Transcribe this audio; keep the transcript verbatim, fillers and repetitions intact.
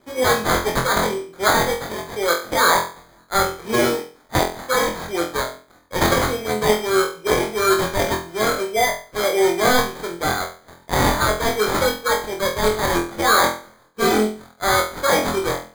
form of becoming gratitude for God, um, who had prayed for them, especially when they were wayward and they had learned, walked or learned from God, and how they were so grateful that they had a God who uh, prayed for them.